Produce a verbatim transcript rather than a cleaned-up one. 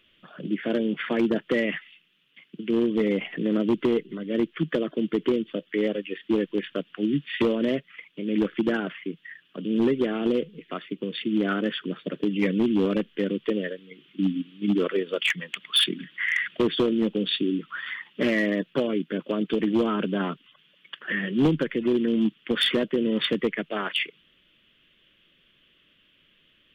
di fare un fai da te dove non avete magari tutta la competenza per gestire questa posizione, è meglio affidarsi ad un legale e farsi consigliare sulla strategia migliore per ottenere il miglior risarcimento possibile. Questo è il mio consiglio. Eh, poi per quanto riguarda eh, non perché voi non possiate, non siete capaci,